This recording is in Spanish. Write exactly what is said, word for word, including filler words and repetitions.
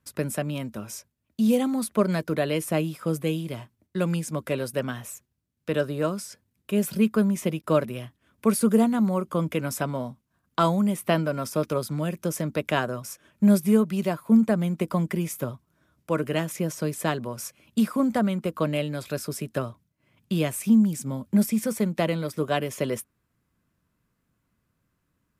pensamientos, y éramos por naturaleza hijos de ira, lo mismo que los demás. Pero Dios, que es rico en misericordia, por su gran amor con que nos amó, aun estando nosotros muertos en pecados, nos dio vida juntamente con Cristo. Por gracia sois salvos, y juntamente con Él nos resucitó. Y asimismo nos hizo sentar en los lugares celestiales